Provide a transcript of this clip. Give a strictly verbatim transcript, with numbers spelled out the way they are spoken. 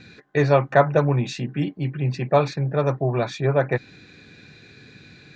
És el cap de municipi i principal centre de població d'aquest municipi.